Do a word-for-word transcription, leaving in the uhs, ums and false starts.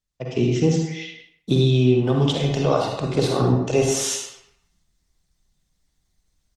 que dices, y no mucha gente lo hace porque son tres